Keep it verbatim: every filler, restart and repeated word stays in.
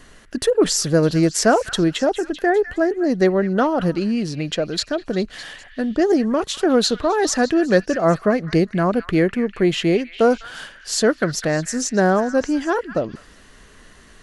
The two were civility itself to each other, but very plainly they were not at ease in each other's company, and Billy, much to her surprise, had to admit that Arkwright did not appear to appreciate the circumstances now that he had them.